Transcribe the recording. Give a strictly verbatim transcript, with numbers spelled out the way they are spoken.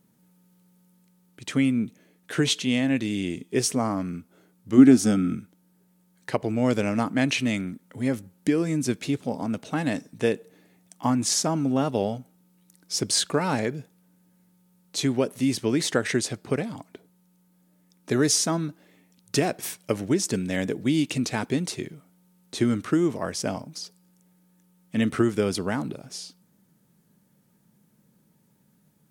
between Christianity, Islam, Buddhism, a couple more that I'm not mentioning, we have billions of people on the planet that on some level subscribe to what these belief structures have put out. There is some depth of wisdom there that we can tap into to improve ourselves and improve those around us.